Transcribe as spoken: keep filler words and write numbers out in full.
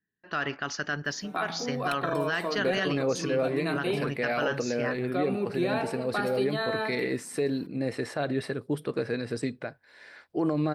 que el setenta-cinc per cent del rodatge es realitzi en la Comunitat Valenciana. Posiblemente ese negocio le va bien porque es el necesario, es el justo que se necesita. Uno más